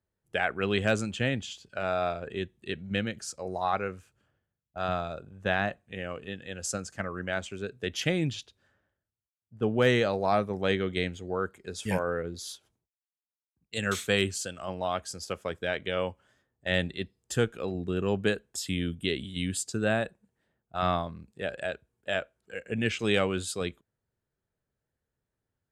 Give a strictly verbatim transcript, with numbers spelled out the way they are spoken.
that really hasn't changed. Uh, it it mimics a lot of uh, that, you know, in, in a sense, kind of remasters it. They changed the way a lot of the Lego games work as yeah. far as interface and unlocks and stuff like that go. And it took a little bit to get used to that. Um, yeah, at, at initially I was like,